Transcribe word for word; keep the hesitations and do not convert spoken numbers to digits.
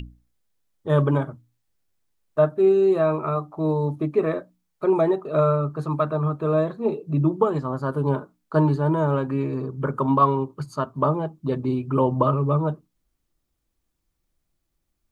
Ya benar. Tapi yang aku pikir ya, kan banyak eh, kesempatan hotel air sih di Dubai salah satunya. Kan di sana lagi berkembang pesat banget, jadi global banget.